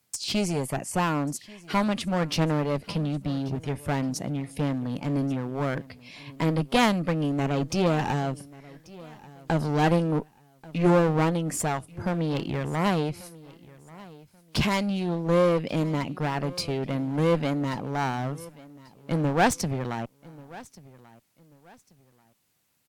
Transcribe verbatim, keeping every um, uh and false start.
cheesy as that sounds, how much more generative can you be with your friends and your family and in your work? And again, bringing that idea of of letting your running self permeate your life. Can you live in that gratitude and live in that love in the rest of your life?